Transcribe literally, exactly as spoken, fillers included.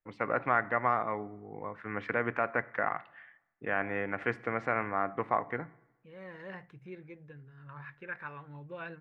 مسابقات مع الجامعة أو في المشاريع بتاعتك، يعني نافست مثلا مع الدفعة وكده؟ ياه كتير جدا، انا هحكي لك على موضوع